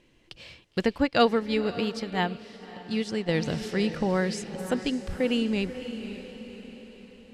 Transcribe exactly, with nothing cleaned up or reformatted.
With a quick overview of each of them, usually there's a free course, something pretty maybe